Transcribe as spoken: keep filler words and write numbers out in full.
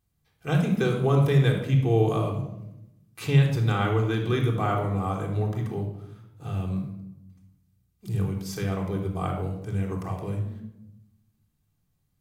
And I think that one thing that people um, can't deny, whether they believe the Bible or not, and more people, um, you know, would say, I don't believe the Bible than ever probably.